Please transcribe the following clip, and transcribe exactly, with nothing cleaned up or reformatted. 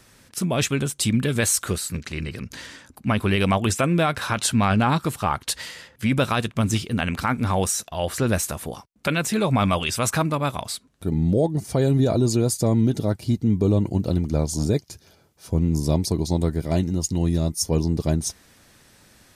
Zum Beispiel das Team der Westküstenkliniken. Mein Kollege Maurice Dannenberg hat mal nachgefragt, wie bereitet man sich in einem Krankenhaus auf Silvester vor? Dann erzähl doch mal, Maurice, was kam dabei raus? Morgen feiern wir alle Silvester mit Raketenböllern und einem Glas Sekt. Von Samstag auf Sonntag rein in das neue Jahr zweitausenddreiundzwanzig.